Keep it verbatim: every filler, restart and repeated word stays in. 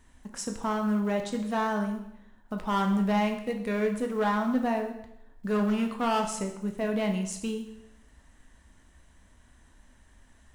upon the wretched valley, upon the bank that girds it round about, going across it without any speed.